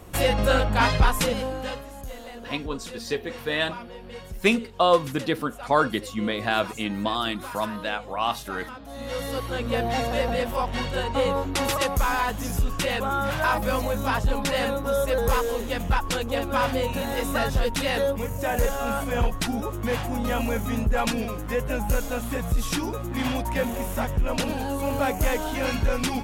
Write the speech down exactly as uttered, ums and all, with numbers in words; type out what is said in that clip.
Penguins-specific fan, think of the different targets you may have in mind from that roster.